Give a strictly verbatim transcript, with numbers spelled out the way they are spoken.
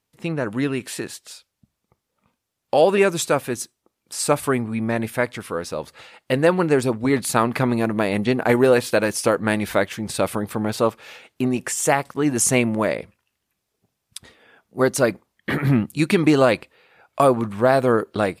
thing that really exists. All the other stuff is suffering we manufacture for ourselves. And then when there's a weird sound coming out of my engine, I realize that I start manufacturing suffering for myself in exactly the same way. Where it's like, you can be like, oh, I would rather like